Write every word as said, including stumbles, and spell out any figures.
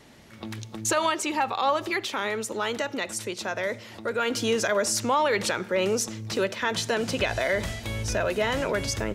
So once you have all of your charms lined up next to each other, we're going to use our smaller jump rings to attach them together. So again, we're just going